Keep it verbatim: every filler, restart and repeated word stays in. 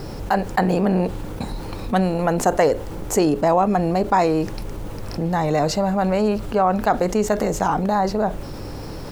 อันอันนี้มันมันมันสเตจสี่แปลว่ามันไม่ไปไหนแล้วใช่ไหมมันไม่ย้อนกลับไปที่สเตจสามได้ใช่ป่ะ